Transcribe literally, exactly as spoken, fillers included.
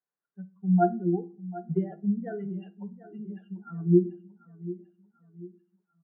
das Kommando der niederländischen Armee